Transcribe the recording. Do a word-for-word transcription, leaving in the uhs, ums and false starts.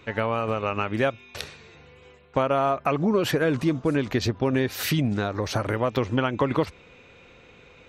Acabada la Navidad, para algunos será el tiempo en el que se pone fin a los arrebatos melancólicos,